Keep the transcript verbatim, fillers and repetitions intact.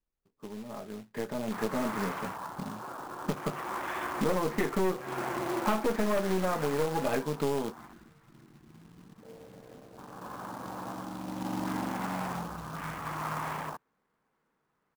그분은 아주 대단한, 대단한 분이었어요. 넌 어떻게 그 학교 생활이나 뭐 이런 거 말고도